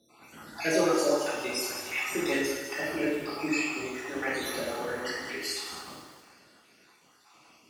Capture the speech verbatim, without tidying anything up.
As a result of these accidents, ethnic confusion in the register were introduced.